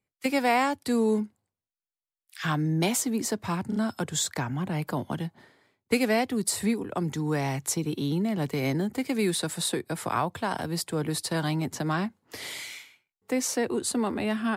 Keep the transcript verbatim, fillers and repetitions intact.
Det kan være, at du har massevis af partnere, og du skammer dig ikke over det. Det kan være, at du er i tvivl, om du er til det ene eller det andet. Det kan vi jo så forsøge at få afklaret, hvis du har lyst til at ringe ind til mig. Det ser ud som om, at jeg har